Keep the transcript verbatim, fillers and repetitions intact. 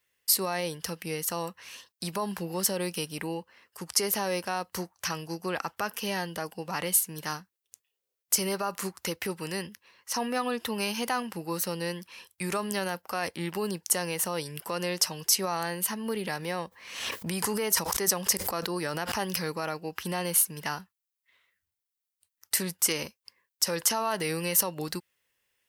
수와의 인터뷰에서 이번 보고서를 계기로 국제사회가 북당국을 압박해야 한다고 말했습니다. 제네바 북대표부는 성명을 통해 해당 보고서는 유럽연합과 일본 입장에서 인권을 정치화한 산물이라며 미국의 적대 정책과도 연합한 결과라고 비난했습니다. 둘째, 절차와 내용에서 모두